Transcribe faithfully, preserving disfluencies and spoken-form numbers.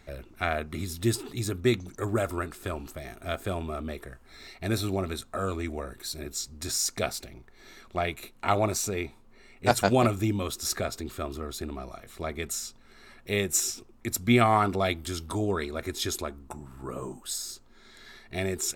Uh, he's just he's a big irreverent film fan, uh, film uh, maker, and this is one of his early works, and it's disgusting. Like I want to say, it's one of the most disgusting films I've ever seen in my life. Like it's it's it's beyond like just gory. Like it's just like gross, and it's